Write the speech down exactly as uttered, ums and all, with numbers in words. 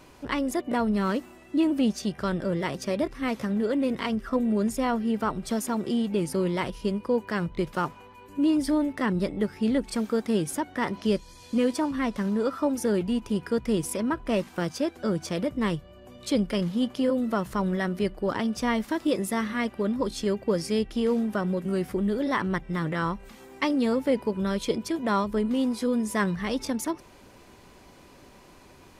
Anh rất đau nhói, nhưng vì chỉ còn ở lại trái đất hai tháng nữa nên anh không muốn gieo hy vọng cho Song Y để rồi lại khiến cô càng tuyệt vọng. Min Jun cảm nhận được khí lực trong cơ thể sắp cạn kiệt, nếu trong hai tháng nữa không rời đi thì cơ thể sẽ mắc kẹt và chết ở trái đất này. Chuyển cảnh Hee Kyung vào phòng làm việc của anh trai, phát hiện ra hai cuốn hộ chiếu của Jae Kyung và một người phụ nữ lạ mặt nào đó. Anh nhớ về cuộc nói chuyện trước đó với Min Jun rằng hãy chăm sóc